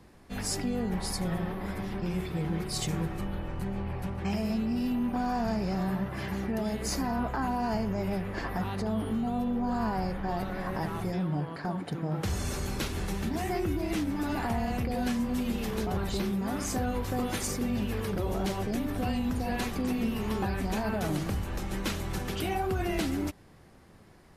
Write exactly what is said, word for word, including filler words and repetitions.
Excuse her if it's true. Hanging by a thread's how I live. I don't know why, but I feel more comfortable. Living in my agony, watching myself extreme, go up in flames at deep like I don't care what it is.